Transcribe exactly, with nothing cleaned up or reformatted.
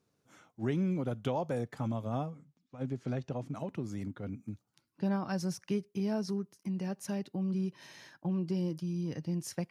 Ring- oder Doorbell-Kamera, weil wir vielleicht darauf ein Auto sehen könnten. Genau, also es geht eher so in der Zeit um die, um die, die, den Zweck